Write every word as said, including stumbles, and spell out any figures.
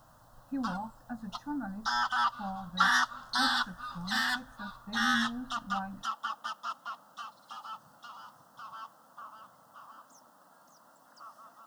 He worked as a journalist for the Exception Texas Daily News while